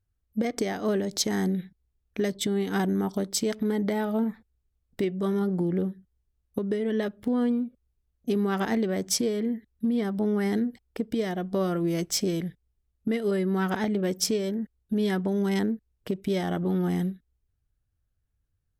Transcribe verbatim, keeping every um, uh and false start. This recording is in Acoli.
Betty Aolo Chan lacung i ot moko cik ma dako pi boma gulu obedo lapwony i mwaka alip acel mia abongwen ki pyeraboro wiye acel me o i mwaka alip acel mia abongwen ki pyerabongwen.